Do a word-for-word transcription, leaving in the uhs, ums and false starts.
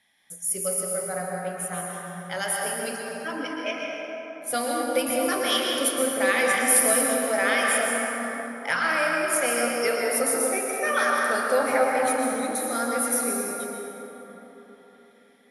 Se você for parar pra pensar, elas têm muito fundamen é, são tem fundamentos por trás, lições morais, são ah, eu não sei, eu eu sou suspeita em falar, porque eu tô realmente muito fã desses filmes.